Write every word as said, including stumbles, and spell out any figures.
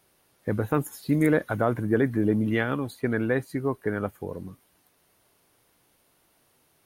È abbastanza simile ad altri dialetti dell'emiliano sia nel lessico che nella forma.